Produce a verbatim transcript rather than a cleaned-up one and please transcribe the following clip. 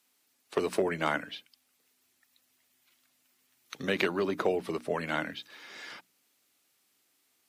for the 49ers. Make it really cold for the 49ers.